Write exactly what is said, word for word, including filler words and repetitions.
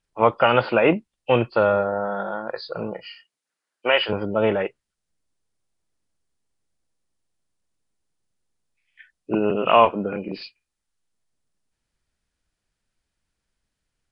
افكر انا في لعيب وانت آه، اسال. ماشي. ماشي، انا في دماغي لعيب. ال- اه في الدوري الانجليزي.